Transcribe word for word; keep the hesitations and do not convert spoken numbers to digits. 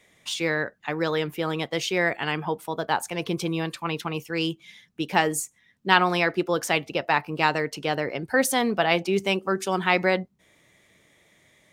year. I really am feeling it this year, and I'm hopeful that that's going to continue in twenty twenty-three, because not only are people excited to get back and gather together in person, but I do think virtual and hybrid